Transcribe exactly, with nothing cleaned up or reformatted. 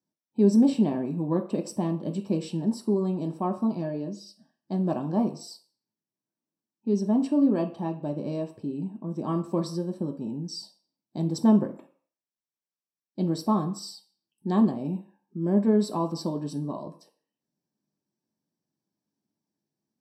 He was a missionary who worked to expand education and schooling in far-flung areas and barangays. He was eventually red-tagged by the A F P, or the Armed Forces of the Philippines, and dismembered. In response, Nanay murders all the soldiers involved.